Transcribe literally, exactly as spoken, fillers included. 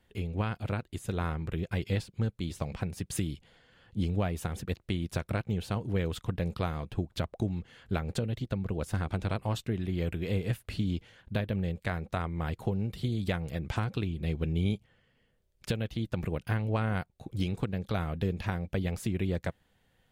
เองว่ารัฐอิสลามหรือ ไอ เอส เมื่อปี สองพันสิบสี่หญิงวัยสามสิบเอ็ดปีจากรัฐนิวเซาท์เวลส์คนดังกล่าวถูกจับกุมหลังเจ้าหน้าที่ตำรวจสหพันธรัฐออสเตรเลียหรือ เอ เอฟ พี ได้ดำเนินการตามหมายค้นที่ยังแอนด์พาร์คลีย์ในวันนี้เจ้าหน้าที่ตำรวจอ้างว่าหญิงคนดังกล่าวเดินทางไปยังซีเรียกับ